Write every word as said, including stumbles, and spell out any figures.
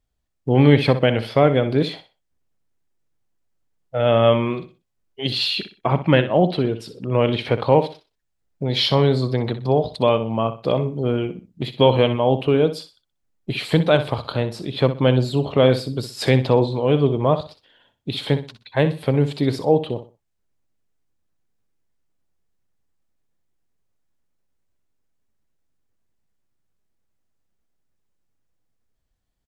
Romeo, ich habe eine Frage an dich. Ähm, Ich habe mein Auto jetzt neulich verkauft und ich schaue mir so den Gebrauchtwagenmarkt an, weil ich brauche ja ein Auto jetzt. Ich finde einfach keins. Ich habe meine Suchleiste bis zehntausend Euro gemacht. Ich finde kein vernünftiges Auto.